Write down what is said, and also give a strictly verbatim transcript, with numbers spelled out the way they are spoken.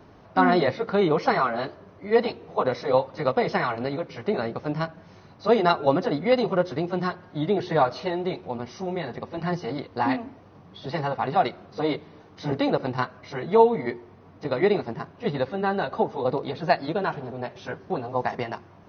当然也是可以由赡养人约定，或者是由这个被赡养人的一个指定的一个分摊。所以呢，我们这里约定或者指定分摊，一定是要签订我们书面的这个分摊协议来实现它的法律效力。所以指定的分摊是优于这个约定的分摊，具体的分摊的扣除额度也是在一个纳税年度内是不能够改变的。